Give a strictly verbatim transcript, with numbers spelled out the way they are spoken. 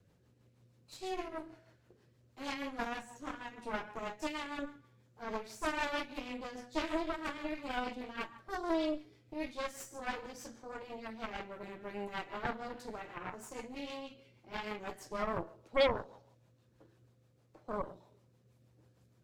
two, and last time, drop that down. Other side, hand goes gently behind your head. You're not pulling, you're just slightly supporting your head. We're going to bring that elbow to that opposite knee, and let's go. Pull, pull.